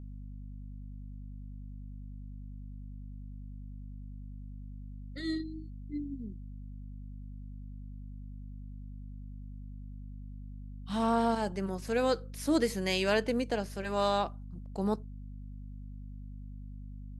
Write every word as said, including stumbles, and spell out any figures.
うーん、うん。ああ、でもそれは、そうですね。言われてみたらそれはごもっ